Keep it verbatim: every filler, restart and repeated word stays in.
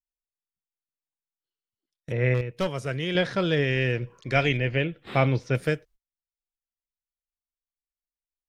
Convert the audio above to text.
אה, טוב, אז אני אלך על אה, גארי נבל, פעם נוספת.